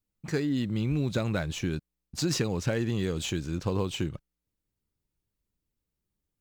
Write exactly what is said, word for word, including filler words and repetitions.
可以明目张胆去。之前我猜一定也有去，只是偷偷去嘛。